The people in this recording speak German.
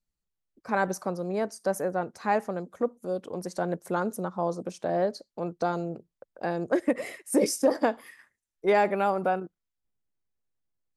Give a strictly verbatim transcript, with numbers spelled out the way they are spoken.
Cannabis konsumiert, dass er dann Teil von einem Club wird und sich dann eine Pflanze nach Hause bestellt und dann ähm, sich da, ja genau, und dann